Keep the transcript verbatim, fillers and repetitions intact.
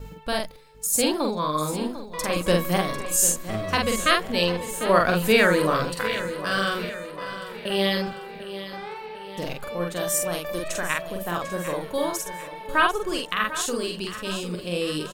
But sing-along type events have been happening for a very long time. Um, and or just like the track without the vocals probably actually became a